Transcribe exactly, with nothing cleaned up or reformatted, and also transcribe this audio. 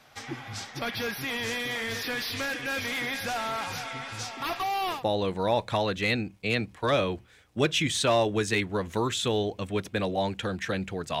Ball overall, college and, and pro, what you saw was a reversal of what's been a long-term trend towards offense.